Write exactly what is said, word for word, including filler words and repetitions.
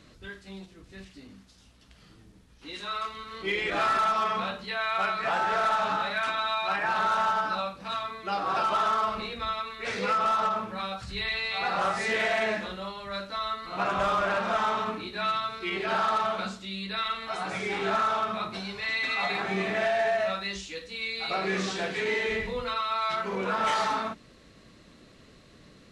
thirteen through fifteen. Idam Idam Padya Padya Maya Maya Labham Labham Imam Imam Prapsye Prapsye Manoratam Manoratam Idam Idam Astidam Astidam Abhime Abhime Bhavishyati Bhavishyati Punar Punar